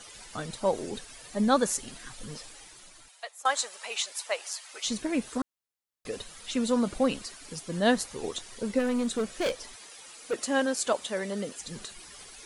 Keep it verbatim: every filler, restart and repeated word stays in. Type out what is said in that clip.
I'm told, another scene happened. At sight of the patient's face, which is very frightening, good, she was on the point, as the nurse thought, of going into a fit, but Turner stopped her in an instant.